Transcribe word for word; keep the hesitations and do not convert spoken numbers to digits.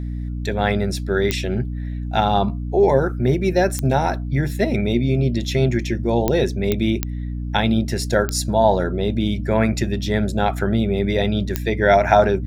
divine inspiration. Um, or maybe that's not your thing. Maybe you need to change what your goal is. Maybe I need to start smaller. Maybe going to the gym's not for me. Maybe I need to figure out how to